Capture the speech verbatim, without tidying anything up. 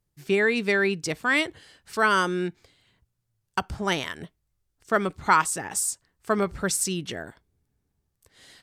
very, very different from a plan, from a process, from a procedure.